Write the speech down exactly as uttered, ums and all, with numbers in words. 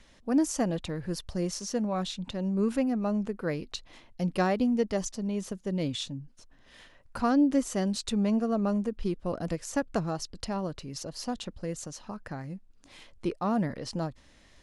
When a senator whose place is in Washington, moving among the great and guiding the destinies of the nations, condescends to mingle among the people and accept the hospitalities of such a place as Hawkeye, the honor is not